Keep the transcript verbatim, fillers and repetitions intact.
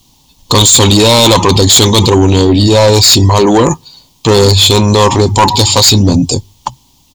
Consolidada la protección contra vulnerabilidades y malware, proveyendo reportes fácilmente.